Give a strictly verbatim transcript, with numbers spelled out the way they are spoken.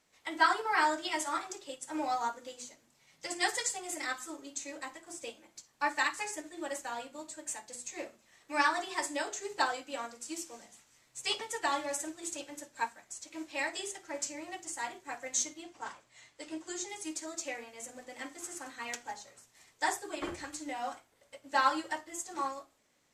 And value morality, as Aunt indicates, a moral obligation. There's no such thing as an absolutely true ethical statement. Our facts are simply what is valuable to accept as true. Morality has no truth value beyond its usefulness. Statements of value are simply statements of preference. To compare these, a criterion of decided preference should be applied. The conclusion is utilitarianism with an emphasis on higher pleasures. Thus, the way we come to know value epistemolo-